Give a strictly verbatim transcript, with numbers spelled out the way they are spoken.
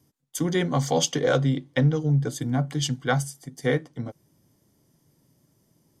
Zudem erforschte er die Änderung der synaptischen Plastizität im